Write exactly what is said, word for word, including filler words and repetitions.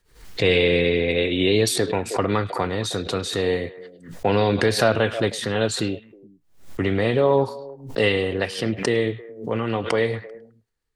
eh, y ellos se conforman con eso. Entonces uno empieza a reflexionar así. Primero, eh, la gente, bueno, no puede